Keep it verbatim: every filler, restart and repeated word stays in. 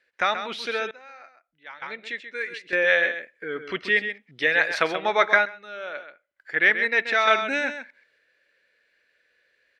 Tam bu sırada yangın çıktı. İşte Putin Genel Savunma Bakanlığı Kremlin'e çağırdı.